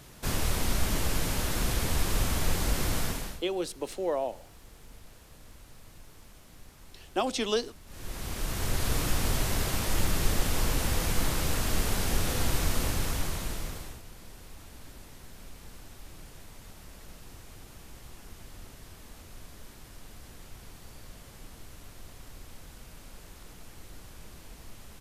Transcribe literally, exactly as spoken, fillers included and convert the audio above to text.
It was before all. Now I want you to listen.